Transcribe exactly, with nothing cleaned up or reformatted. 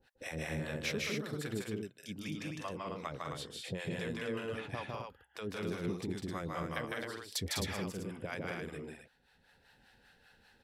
And Trisha considered elite among my classes. And they're going to help those who are looking to climb out to help them and guide them.